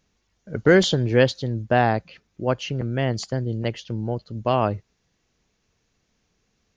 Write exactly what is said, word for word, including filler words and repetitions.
A person dressed in black watching a man standing next to a motorbike.